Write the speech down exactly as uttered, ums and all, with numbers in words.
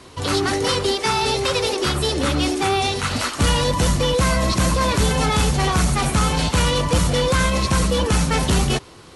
Ich mach mir die Welt, bitte, bitte, wie sie mir gefällt. Hey, Pippi Langstrumpf, tolle Rita, verlockt das Tag. Hey, Pippi Langstrumpf, die macht, was ihr gefällt.